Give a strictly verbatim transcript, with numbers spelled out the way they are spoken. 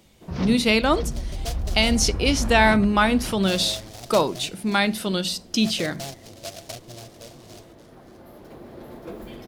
Nieuw-Zeeland. En ze is daar mindfulness coach of mindfulness teacher.